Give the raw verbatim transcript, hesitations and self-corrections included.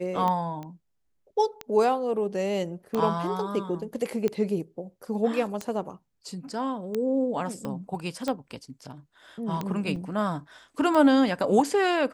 어. 꽃 모양으로 된 그런 펜던트 아, 있거든. 근데 그게 되게 예뻐. 그 거기 한번 찾아봐. 진짜? 오, 알았어. 응, 거기 찾아볼게, 진짜. 응, 아, 응, 그런 게 응, 있구나. 그러면은 약간 옷을